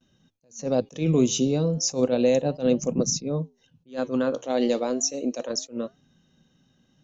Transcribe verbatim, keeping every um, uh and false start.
La seva trilogia sobre l'era de la informació li ha donat rellevància internacional.